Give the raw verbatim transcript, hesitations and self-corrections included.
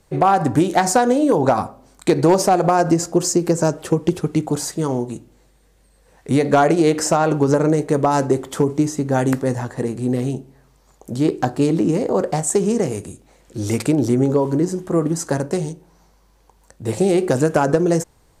बाद भी ऐसा नहीं होगा कि दो साल बाद इस कुर्सी के साथ छोटी छोटी कुर्सियां होंगी। ये गाड़ी एक साल गुजरने के बाद एक छोटी सी गाड़ी पैदा करेगी, नहीं, ये अकेली है और ऐसे ही रहेगी। लेकिन लिविंग ऑर्गेनिज्म प्रोड्यूस करते हैं। देखें, एक हज़रत आदम अलैहि